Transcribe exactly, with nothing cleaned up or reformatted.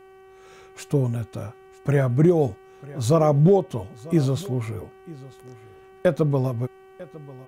что он это приобрел, заработал и заслужил. Это была бы